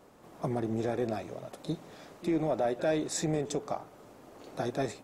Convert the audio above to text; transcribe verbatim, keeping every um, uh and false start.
あんまり見られないような時っていうのは大体水面直下、大体